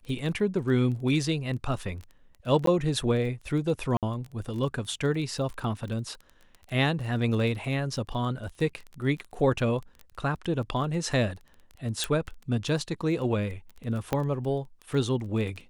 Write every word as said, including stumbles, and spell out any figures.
He entered the room wheezing and puffing, elbowed his way through the throng with a look of sturdy self-confidence, and, having laid hands upon a thick Greek quarto, clapped it upon his head, and swept majestically away in a formidable frizzled wig.